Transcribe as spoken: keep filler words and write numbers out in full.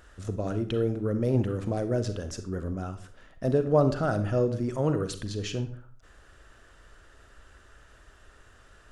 of the body during the remainder of my residence at Rivermouth, and at one time held the onerous position